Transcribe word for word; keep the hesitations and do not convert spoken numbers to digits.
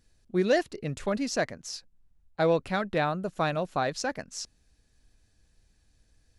We lift in twenty seconds. I will count down the final five seconds.